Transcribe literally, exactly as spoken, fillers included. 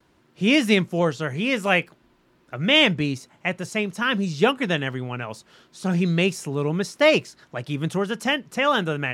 he is the enforcer. He is like a man beast. At the same time, he's younger than everyone else. So he makes little mistakes, like even towards the ten- tail end of the match.